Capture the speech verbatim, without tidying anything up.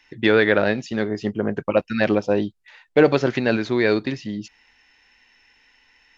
biodegraden, sino que simplemente para tenerlas ahí. Pero pues al final de su vida útil sí